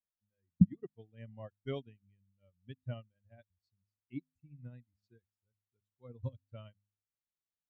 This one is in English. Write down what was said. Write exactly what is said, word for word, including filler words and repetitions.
in a beautiful landmark building in uh, Midtown Manhattan since eighteen ninety-six. That's, that's quite a long time.